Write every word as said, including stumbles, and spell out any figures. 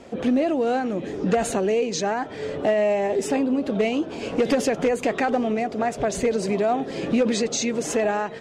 O primeiro ano dessa lei já é, está indo muito bem e eu tenho certeza que a cada momento mais parceiros virão e o objetivo será